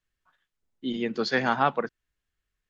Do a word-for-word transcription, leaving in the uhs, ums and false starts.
Y entonces, ajá, por eso